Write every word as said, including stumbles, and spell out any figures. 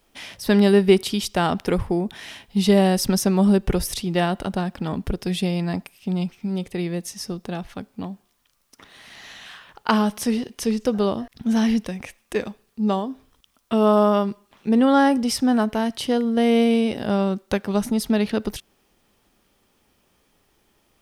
jsme měli větší štáb trochu, že jsme se mohli prostřídat a tak, no, protože jinak ně- některé věci jsou teda fakt, no. A což, cože to bylo? Zážitek, tyjo, no. Uh, minule, když jsme natáčeli, uh, tak vlastně jsme rychle potřebovali